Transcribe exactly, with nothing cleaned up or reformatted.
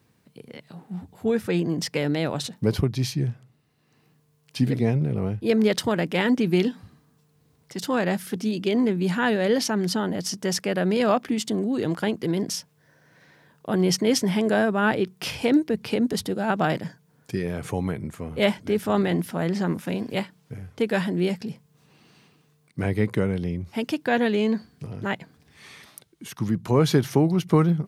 hovedforeningen skal med også. Hvad tror du, de siger? De vil gerne, eller hvad? Jamen, jeg tror da gerne, de vil. Det tror jeg da, fordi igen, vi har jo alle sammen sådan, at der skal der mere oplysning ud omkring demens. Og Nis Nissen, han gør jo bare et kæmpe, kæmpe stykke arbejde. Det er formanden for... Ja, det er formanden for alle sammen foreningen. Ja, ja, det gør han virkelig. Men han kan ikke gøre det alene? Han kan ikke gøre det alene, nej. nej. Skulle vi prøve at sætte fokus på det,